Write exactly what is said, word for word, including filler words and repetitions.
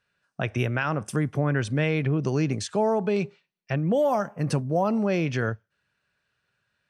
like the amount of three-pointers made, who the leading scorer will be, and more into one wager.